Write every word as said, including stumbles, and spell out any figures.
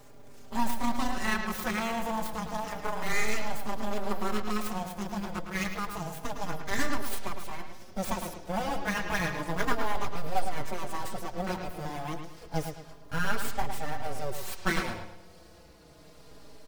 speaking in the sales, I'm speaking in the way, I'm speaking in Leviticus, I'm speaking in the prophets, I'm speaking in every scripture. He says it's bold bad land. There's another word that we use in our translations that we might be familiar with, as our scripture is a span.